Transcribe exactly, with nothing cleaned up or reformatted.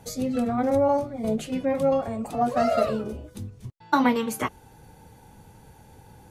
received an honor roll, an achievement roll, and qualified for A-Wing. Oh, my name is Dan.